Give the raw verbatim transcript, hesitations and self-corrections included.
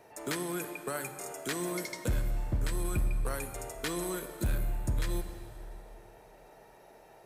Do it right, do it left, do it right, do it left, do it.